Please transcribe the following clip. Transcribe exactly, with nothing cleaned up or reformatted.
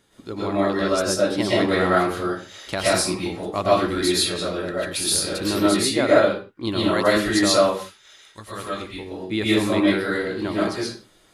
the more, the more I realized that you can't wait around for casting people, other, other producers, other directors to, to, to notice. You gotta, you know, you know write for yourself or for other people. Be a, be a filmmaker, you know, because